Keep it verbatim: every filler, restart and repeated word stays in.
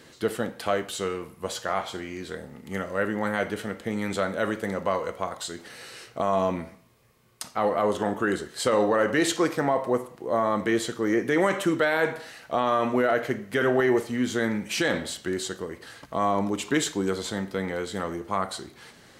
different types of viscosities, and you know, everyone had different opinions on everything about epoxy. Um, I, I was going crazy. So what I basically came up with, um, basically, they weren't too bad, um, where I could get away with using shims, basically, um, which basically does the same thing as, you know, the epoxy.